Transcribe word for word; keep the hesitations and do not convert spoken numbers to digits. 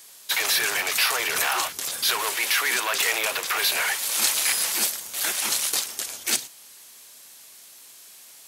Consider him a traitor now, so he'll be treated like any other prisoner.